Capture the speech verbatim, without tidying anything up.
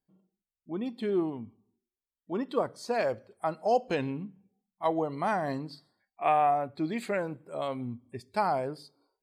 we need to, we need to accept and open our minds uh, to different um, styles